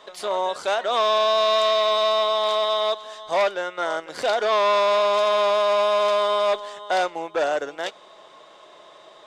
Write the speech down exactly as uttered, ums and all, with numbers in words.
تو خراب حال من خراب امو برنک